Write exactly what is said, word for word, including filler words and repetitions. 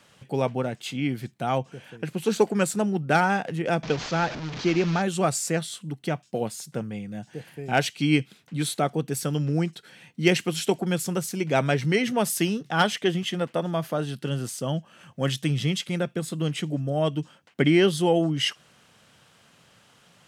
colaborativo e tal. Perfeito. As pessoas estão começando a mudar, a pensar em querer mais o acesso do que a posse também, né? Perfeito. Acho que isso está acontecendo muito e as pessoas estão começando a se ligar, mas mesmo assim, acho que a gente ainda está numa fase de transição onde tem gente que ainda pensa do antigo modo, preso aos